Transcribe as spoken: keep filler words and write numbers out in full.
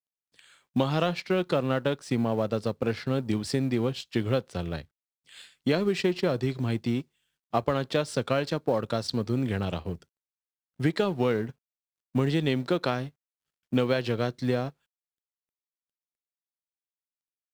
महाराष्ट्र कर्नाटक सीमावादाचा प्रश्न दिवसेंदिवस चिघळत चाललाय. याविषयीची अधिक माहिती आपण आजच्या सकाळच्या पॉडकास्टमधून घेणार आहोत. विका वर्ल्ड म्हणजे नेमकं काय? नव्या जगातल्या